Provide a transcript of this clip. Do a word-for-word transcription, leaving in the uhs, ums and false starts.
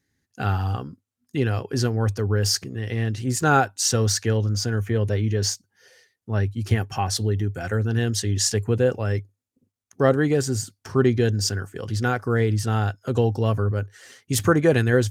um, you know, isn't worth the risk, and and he's not so skilled in center field that you just like, you can't possibly do better than him, so you stick with it, like, Rodriguez is pretty good in center field. He's not great, he's not a Gold Glover, but he's pretty good, and there is